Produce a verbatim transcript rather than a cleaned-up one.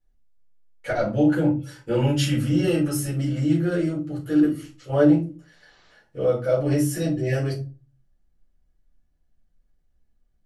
Acabou que eu, eu não te vi, aí você me liga e eu por telefone eu acabo recebendo.